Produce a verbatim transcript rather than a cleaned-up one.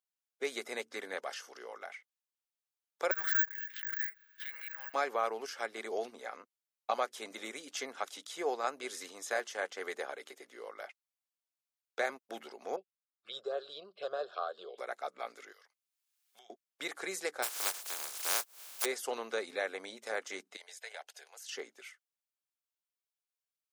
ve yeteneklerine başvuruyorlar. Paradoksal bir şekilde, kendi normal varoluş halleri olmayan ama kendileri için hakiki olan bir zihinsel çerçevede hareket ediyorlar. Ben bu durumu liderliğin temel hali olarak adlandırıyorum. Bu, bir krizle karşılaştığımızda ve sonunda ilerlemeyi tercih ettiğimizde yaptığımız şeydir.